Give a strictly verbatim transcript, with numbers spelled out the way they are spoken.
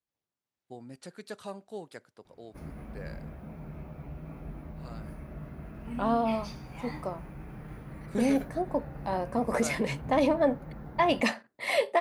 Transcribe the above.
もうめちゃくちゃ観光客とか多くって。はい。ああ、そっか。ね、韓国あ、韓国じゃない、台湾タイか。